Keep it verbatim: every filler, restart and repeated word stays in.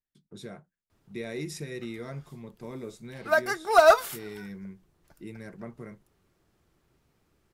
O sea, de ahí se derivan como todos los nervios que inervan, por ejemplo.